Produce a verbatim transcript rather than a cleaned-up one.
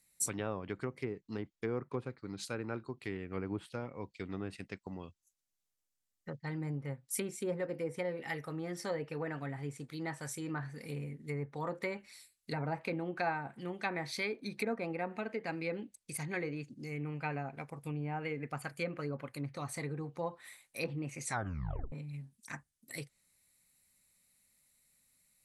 Acompañado, yo creo que no hay peor cosa que uno estar en algo que no le gusta o que uno no se siente cómodo. Totalmente. Sí, sí, es lo que te decía al, al comienzo de que, bueno, con las disciplinas así más eh, de deporte, la verdad es que nunca, nunca me hallé y creo que en gran parte también, quizás no le di eh, nunca la, la oportunidad de, de pasar tiempo, digo, porque en esto de hacer grupo es necesario. eh, a-